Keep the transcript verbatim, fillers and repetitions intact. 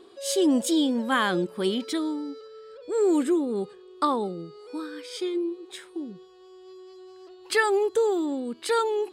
幸尽晚回舟，误入藕花深处。争渡争